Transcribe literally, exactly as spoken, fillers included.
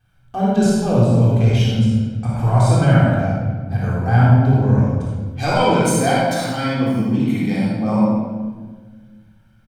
undisclosed locations across America and around the world. Hello, it's that time of the week again. Well,